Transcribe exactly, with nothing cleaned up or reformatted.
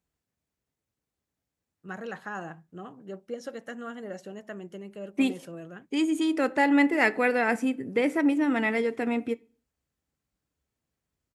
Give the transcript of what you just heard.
más relajada, ¿no? Yo pienso que estas nuevas generaciones también tienen que ver con Sí, eso, ¿verdad? sí, sí, sí, totalmente de acuerdo. Así, de esa misma manera yo también pienso.